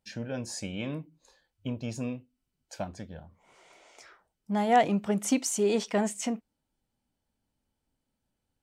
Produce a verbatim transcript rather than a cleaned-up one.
Schülern sehen in diesen zwanzig Jahren? Naja, im Prinzip sehe ich ganz zentral